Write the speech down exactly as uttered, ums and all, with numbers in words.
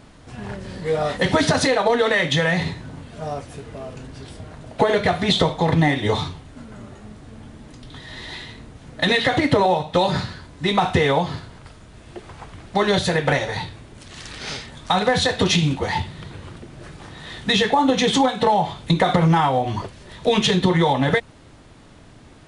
Grazie. E questa sera voglio leggere Grazie, Padre. quello che ha visto Cornelio. E nel capitolo otto di Matteo, voglio essere breve, al versetto cinque, dice: quando Gesù entrò in Capernaum, un centurione